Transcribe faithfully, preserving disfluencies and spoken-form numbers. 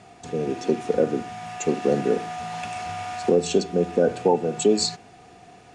and it would take forever to render. So let's just make that twelve inches.